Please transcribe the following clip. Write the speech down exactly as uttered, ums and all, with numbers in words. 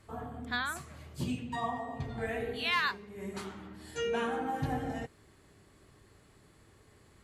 Huh? Yeah.